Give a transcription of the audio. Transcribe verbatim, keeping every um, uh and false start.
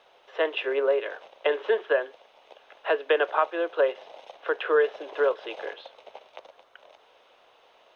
century later, and since then has been a popular place for tourists and thrill seekers.